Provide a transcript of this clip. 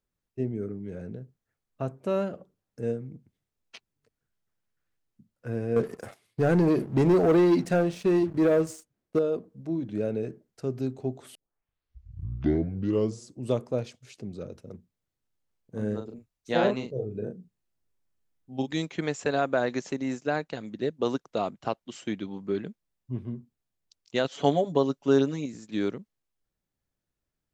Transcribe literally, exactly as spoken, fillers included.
Demiyorum yani. Hatta e, e, yani beni oraya iten şey biraz da buydu. Yani tadı, kokusundan biraz uzaklaşmıştım zaten. E, Anladım. Şu an Yani da öyle. bugünkü mesela belgeseli izlerken bile balık da abi tatlı suydu bu bölüm. Hı hı. Ya somon balıklarını izliyorum.